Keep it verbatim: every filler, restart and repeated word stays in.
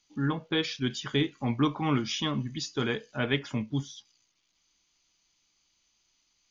l'empêche de tirer en bloquant le chien du pistolet avec son pouce.